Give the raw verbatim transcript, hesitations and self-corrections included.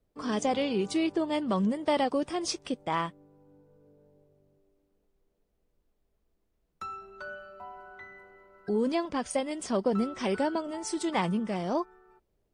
과자를 일주일 동안 먹는다라고 탄식했다. 오은영 박사는 저거는 갉아먹는 수준 아닌가요?